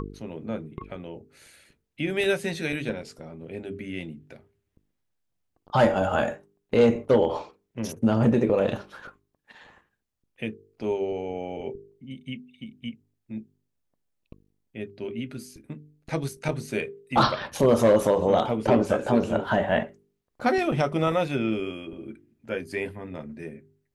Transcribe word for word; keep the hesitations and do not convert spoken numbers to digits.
その、何あの、有名な選手がいるじゃないですか。あの、エヌビーエー に行った。はいはいはい。えーっと、うん。ちょっと名前出てこないな。えっと、い、い、い、い、んえっと、イブス、んタブス、タブセいるか。あ、そうだそうだそうだそううん、田だ。臥いるか。タムさん、タムさん。えっと、はいはい。彼はひゃくななじゅう代前半なんで、